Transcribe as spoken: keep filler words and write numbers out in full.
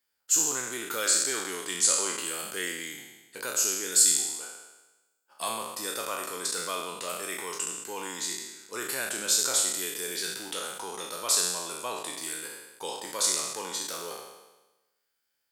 Suhonen vilkaisi peukiotinsa oikeaan peiliin ja katsoi vielä sivulle. Ammatti- ja taparikollisten valvontaan erikoistunut poliisi oli kääntymässä kasvitieteellisen puutarhan kohdalta vasemmalle valtitielle kohti Pasilan poliisitaloa.